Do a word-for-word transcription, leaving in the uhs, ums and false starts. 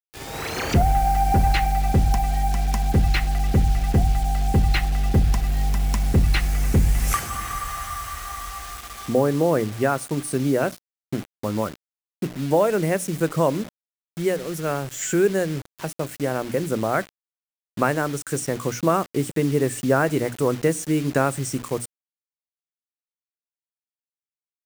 Moin, moin. Ja, es funktioniert. Hm, moin, moin. Moin und herzlich willkommen hier in unserer schönen Hasdorf-Filiale am Gänsemarkt. Mein Name ist Christian Kuschma. Ich bin hier der Filialdirektor und deswegen darf ich Sie kurz